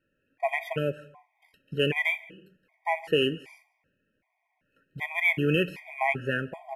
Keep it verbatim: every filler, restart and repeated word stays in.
collection of January sales, January units, example